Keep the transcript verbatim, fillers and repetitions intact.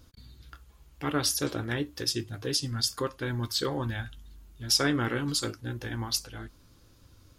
Pärast seda näitasid nad esimest korda emotsioone ja saime rõõmsalt nende emast rääkida.